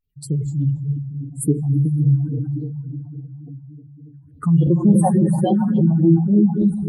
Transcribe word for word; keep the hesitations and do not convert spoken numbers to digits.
J'agis, c'est la vie de mon Quand je repense à tout ça, je me rends compte